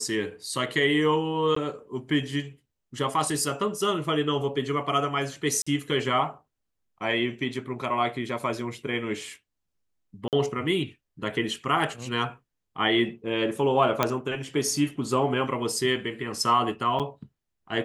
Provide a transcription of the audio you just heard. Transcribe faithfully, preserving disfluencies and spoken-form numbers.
você. Só que aí eu, eu pedi, já faço isso há tantos anos, falei, não, vou pedir uma parada mais específica já. Aí eu pedi pra um cara lá que já fazia uns treinos bons pra mim, daqueles práticos, Uhum. né? Aí é, ele falou, olha, fazer um treino específicozão mesmo pra você, bem pensado e tal. Aí